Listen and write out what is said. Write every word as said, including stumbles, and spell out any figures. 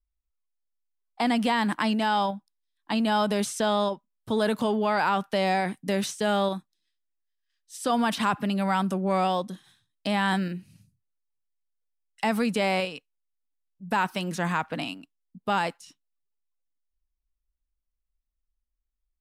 And again, I know, I know there's still political war out there. There's still so much happening around the world. And every day, bad things are happening. But